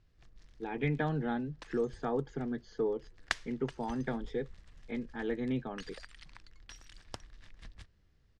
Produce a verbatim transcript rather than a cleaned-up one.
Ladintown Run flows south from its source into Fawn Township in Allegheny County.